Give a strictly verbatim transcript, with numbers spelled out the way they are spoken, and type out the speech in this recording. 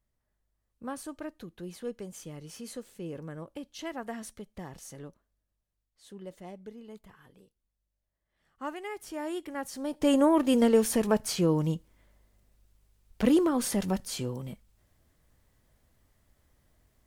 Ma soprattutto i suoi pensieri si soffermano, e c'era da aspettarselo, sulle febbri letali. A Venezia Ignaz mette in ordine le osservazioni. Prima osservazione.